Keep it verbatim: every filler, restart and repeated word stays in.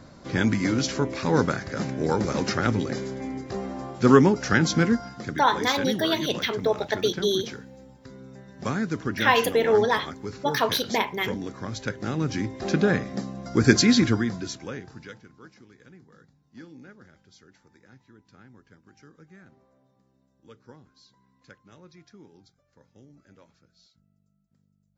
can be used for power backup or while traveling. The remote transmitter can be placed anywhere you'd like to monitor the temperature. Buy the projection alarm clock with forecast from Lacrosse Technology today. With its easy-to-read display projected virtually anywhere, you'll never have to search for the accurate time or temperature again. Lacrosse, technology tools for home and office.